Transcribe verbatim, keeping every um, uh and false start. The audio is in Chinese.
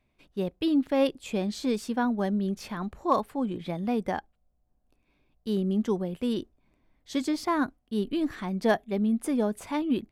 也并非全是西方文明强迫赋予人类的。以民主为例，实质上已蕴含着人民自由参与